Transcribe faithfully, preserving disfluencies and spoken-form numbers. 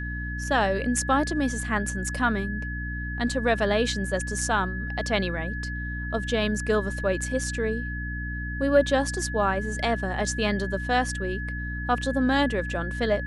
So, in spite of Missus Hanson's coming, and to revelations as to some, at any rate, of James Gilverthwaite's history, we were just as wise as ever at the end of the first week after the murder of John Philip.